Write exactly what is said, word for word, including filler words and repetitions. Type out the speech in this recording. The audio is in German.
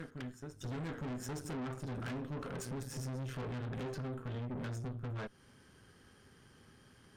Die junge Polizistin machte den Eindruck, als müsste sie sich vor ihren älteren Kollegen erst noch beweisen.